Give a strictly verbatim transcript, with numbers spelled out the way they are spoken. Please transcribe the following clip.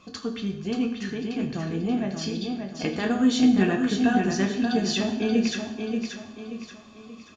Votre pile électrique dans les pneumatiques est à l'origine de la plupart des applications électriques.